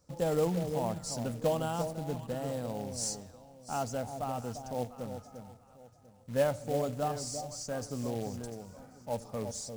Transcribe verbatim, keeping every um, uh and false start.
their own hearts and have gone after the Baals, as their fathers taught them. Therefore thus says the Lord of hosts.